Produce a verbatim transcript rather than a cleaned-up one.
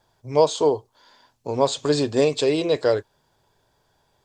O nosso, o nosso presidente aí, né, cara?